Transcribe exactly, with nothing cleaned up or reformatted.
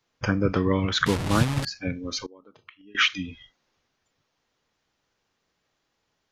Attended the Royal School of Mines and was awarded a P H D.